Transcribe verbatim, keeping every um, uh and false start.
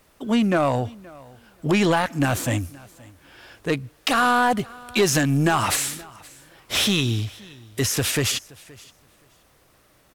We know we lack nothing, that God is enough. He is sufficient.